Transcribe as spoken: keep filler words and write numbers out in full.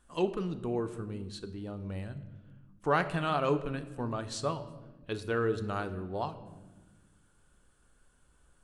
"Open the door for me," said the young man, "for I cannot open it for myself, as there is neither lock